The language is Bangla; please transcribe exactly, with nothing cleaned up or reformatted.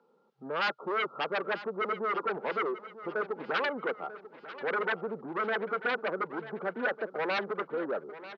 না খেয়ে সাঁতার কাটতে গেলে যে এরকম হবে সেটা তো জানাই কথা। পরের বার যদি ডুবে না যেতে চায় তাহলে বুদ্ধি খাটিয়ে একটা কলা অন্তত খেয়ে যাবে।